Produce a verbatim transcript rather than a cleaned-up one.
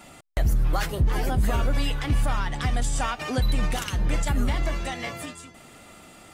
I love robbery and fraud. I'm a shoplifting god. Bitch, I'm never gonna teach you.